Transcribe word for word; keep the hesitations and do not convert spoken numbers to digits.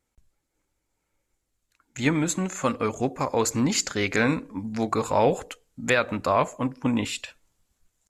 Wir müssen von Europa aus nicht regeln, wo geraucht werden darf und wo nicht.